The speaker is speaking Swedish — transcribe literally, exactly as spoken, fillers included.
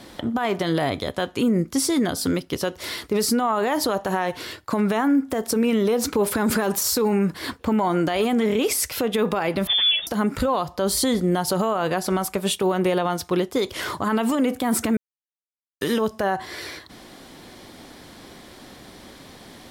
Biden-läget, att inte synas så mycket. Så att det är väl snarare så att det här konventet som inleds på framförallt Zoom på måndag är en risk för Joe Biden. Han pratar och synas och höras så man ska förstå en del av hans politik. Och han har vunnit ganska mycket. Låta